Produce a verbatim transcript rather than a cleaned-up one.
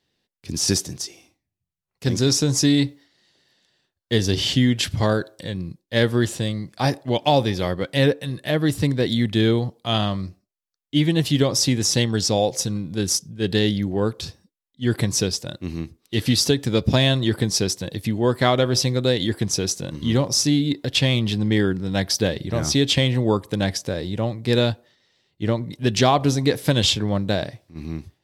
Consistency. Consistency is a huge part in everything. I well, all these are, but in, in everything that you do, um, even if you don't see the same results in this the day you worked, you're consistent. Mm-hmm. If you stick to the plan, you're consistent. If you work out every single day, you're consistent. Mm-hmm. You don't see a change in the mirror the next day. You don't yeah. see a change in work the next day. You don't get a, you don't, the job doesn't get finished in one day. Mm-hmm.